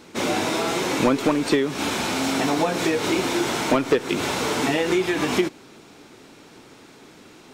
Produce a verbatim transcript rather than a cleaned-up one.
one twenty-two. And a one fifty. one fifty. And then these are the two